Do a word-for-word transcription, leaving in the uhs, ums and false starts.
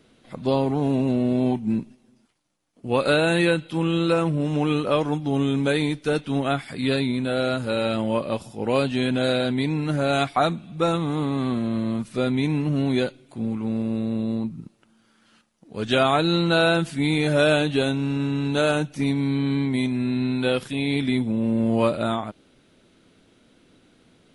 يحضرون وآية لهم الأرض الميتة أحييناها وأخرجنا منها حبا فمنه يأكلون وجعلنا فيها جنات من نخيل وأعناب